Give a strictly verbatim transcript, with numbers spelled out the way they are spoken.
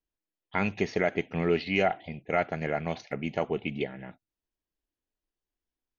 anche se la tecnologia è entrata nella nostra vita quotidiana.